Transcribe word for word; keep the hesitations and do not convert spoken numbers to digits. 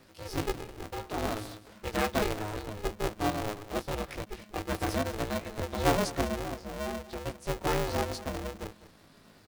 que sí, todos, y tanto y no, eso lo que en prestaciones de radio, pues ya buscas, ¿no? Son veinticinco años ya buscas